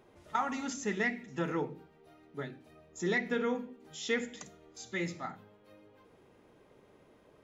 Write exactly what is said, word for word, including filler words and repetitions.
How do you select the row? Well, select the row, shift spacebar.